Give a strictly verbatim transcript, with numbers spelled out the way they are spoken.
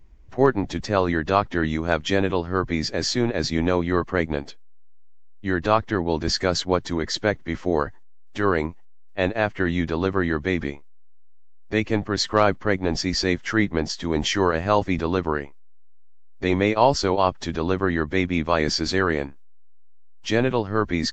Important to tell your doctor you have genital herpes as soon as you know you're pregnant. Your doctor will discuss what to expect before, during, and after you deliver your baby. They can prescribe pregnancy-safe treatments to ensure a healthy delivery. They may also opt to deliver your baby via cesarean. Genital herpes